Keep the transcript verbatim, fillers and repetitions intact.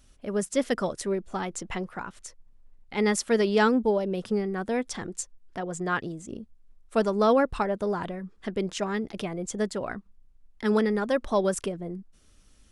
It was difficult to reply to Pencroft. And as for the young boy making another attempt, that was not easy, for the lower part of the ladder had been drawn again into the door, and when another pull was given,